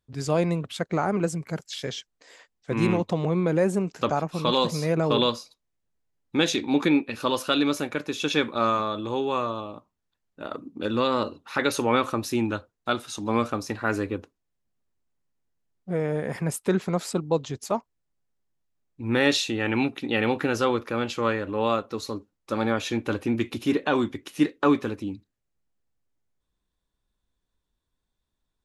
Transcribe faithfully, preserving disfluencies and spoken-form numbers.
ديزايننج بشكل عام لازم كارت الشاشة. فدي امم نقطة مهمة لازم طب تعرفوا لنفسك ان هي خلاص لو خلاص ماشي، ممكن خلاص خلي مثلا كارت الشاشة يبقى اللي هو اللي هو حاجة سبعمية وخمسين، ده ألف وسبعمية وخمسين حاجة زي كده. آه، احنا ستيل في نفس البادجت صح؟ ماشي، يعني ممكن يعني ممكن ازود كمان شوية، اللي هو توصل تمنية وعشرين تلاتين بالكتير قوي، بالكتير قوي تلاتين.